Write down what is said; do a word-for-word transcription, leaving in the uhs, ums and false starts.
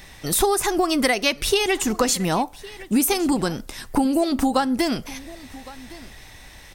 소상공인들에게 피해를 줄 것이며 위생 부분, 공공보건 등